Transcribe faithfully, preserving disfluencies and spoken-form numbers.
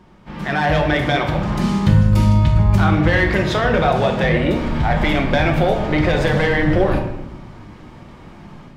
And I help make Beneful. I'm very concerned about what they eat. I feed them Beneful because they're very important.